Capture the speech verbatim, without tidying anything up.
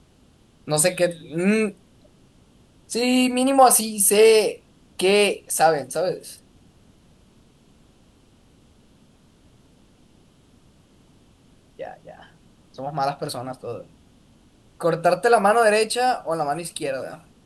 No sé qué. mm, sí, mínimo así sé qué saben, ¿sabes? Ya, ya. Somos malas personas todos. ¿Cortarte la mano derecha o la mano izquierda?